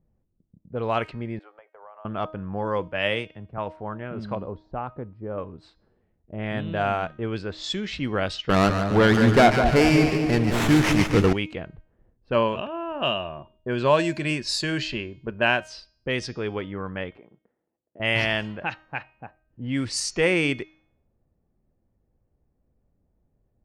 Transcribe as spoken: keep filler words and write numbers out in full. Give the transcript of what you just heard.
that a lot of comedians would make the run on up in Morro Bay in California. It was mm-hmm. called Osaka Joe's. And uh, it was a sushi restaurant where you got paid in sushi for the weekend. So oh. it was all you could eat sushi, but that's basically what you were making. And you stayed